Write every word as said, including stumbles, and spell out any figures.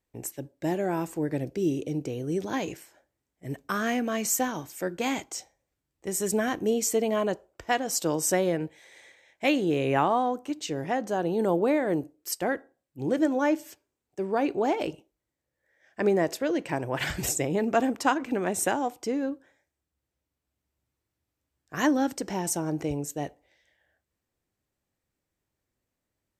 the better off we're going to be in daily life. And I myself forget. This is not me sitting on a pedestal saying, hey, y'all, get your heads out of you-know-where and start living life the right way. I mean, that's really kind of what I'm saying, but I'm talking to myself too. I love to pass on things that